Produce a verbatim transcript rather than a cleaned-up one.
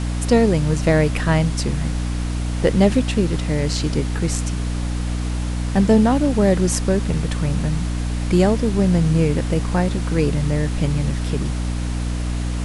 Sterling was very kind to her, but never treated her as she did Christie. And though not a word was spoken between them, the elder women knew that they quite agreed in their opinion of Kitty.